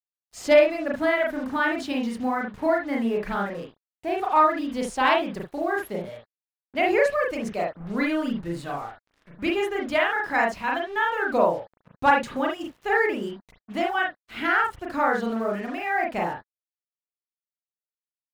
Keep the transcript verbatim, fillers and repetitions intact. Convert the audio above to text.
Saving the planet from climate change is more important than the economy. They've already decided to forfeit it. Now, here's where things get really bizarre. Because the Democrats have another goal. By twenty thirty, they want half the cars on the road in America.